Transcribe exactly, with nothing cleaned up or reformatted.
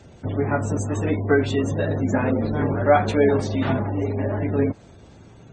We have some specific brochures that are designed for our actuarial students, particularly